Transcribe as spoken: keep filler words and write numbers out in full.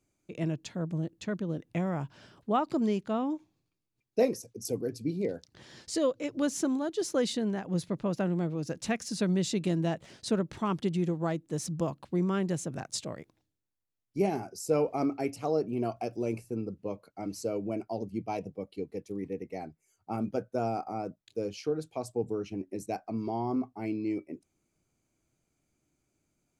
in a turbulent, turbulent era. Welcome, Nico. Thanks. It's so great to be here. So it was some legislation that was proposed, I don't remember, was it Texas or Michigan, that sort of prompted you to write this book? Remind us of that story. Yeah. So um, I tell it, you know, at length in the book. Um, so when all of you buy the book, you'll get to read it again. Um, but the uh, the shortest possible version is that a mom I knew in